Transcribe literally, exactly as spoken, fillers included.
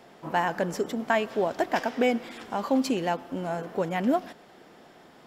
Và cần sự chung tay của tất cả các bên, không chỉ là của nhà nước.